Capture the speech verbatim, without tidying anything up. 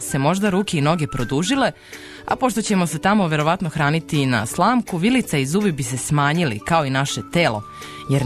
se možda ruke i noge produžile, a pošto ćemo se tamo verovatno hraniti na slamku, vilica i zubi bi se smanjili kao i naše telo, jer